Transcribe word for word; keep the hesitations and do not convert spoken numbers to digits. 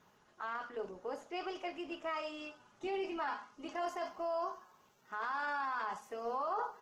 आप लोगों को स्टेबल करके दिखाई। क्यों रिधिमा, दिखाओ सबको। हाँ, सो